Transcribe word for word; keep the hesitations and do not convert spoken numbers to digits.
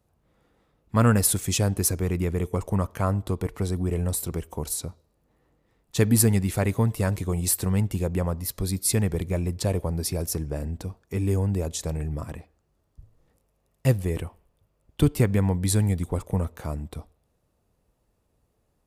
Ma non è sufficiente sapere di avere qualcuno accanto per proseguire il nostro percorso. C'è bisogno di fare i conti anche con gli strumenti che abbiamo a disposizione per galleggiare quando si alza il vento e le onde agitano il mare. È vero, tutti abbiamo bisogno di qualcuno accanto.